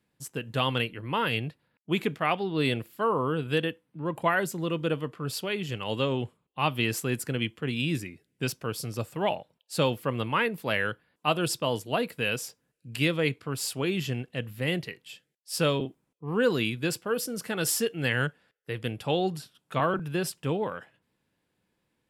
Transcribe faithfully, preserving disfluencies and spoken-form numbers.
that dominate your mind, we could probably infer that it requires a little bit of a persuasion, although obviously it's going to be pretty easy. This person's a thrall. So from the Mind Flayer, other spells like this give a persuasion advantage. So really, this person's kind of sitting there. They've been told, guard this door.